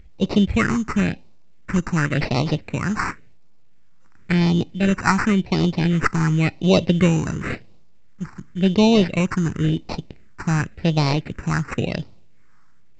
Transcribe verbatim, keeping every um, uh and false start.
It's important to take care of ourselves, of course, um, but it's also important to understand what, what the goal is. The goal is ultimately to, to provide the class for